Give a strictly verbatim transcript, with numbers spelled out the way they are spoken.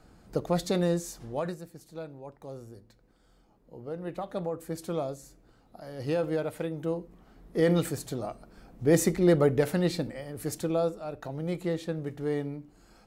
The question is, what is a fistula and what causes it? When we talk about fistulas, uh, here we are referring to anal fistula. Basically, by definition, fistulas are communication between